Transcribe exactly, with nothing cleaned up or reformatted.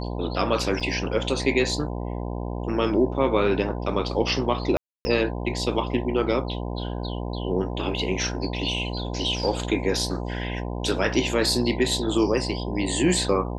Also damals habe ich die schon öfters gegessen von meinem Opa, weil der hat damals auch schon Wachtel, äh, Dings da Wachtelhühner gehabt. Und da habe ich die eigentlich schon wirklich, wirklich oft gegessen. Soweit ich weiß, sind die ein bisschen so, weiß ich, irgendwie süßer.